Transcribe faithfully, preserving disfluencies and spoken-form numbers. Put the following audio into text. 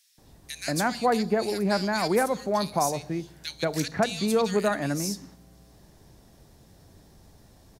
And that's why you get what we have now. We have a foreign policy that we cut deals with our enemies.